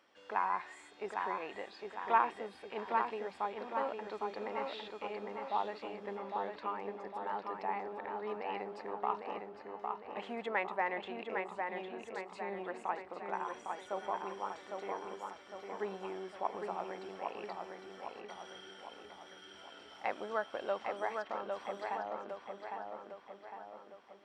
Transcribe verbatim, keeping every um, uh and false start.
glass is glass created. Is glass is infinitely recyclable and doesn't diminish in quality the number of times it's melted down and remade into a bottle. A huge amount of energy is used to recycle glass. So what we want to do is reuse what was already made. And we work with local restaurants, hotels,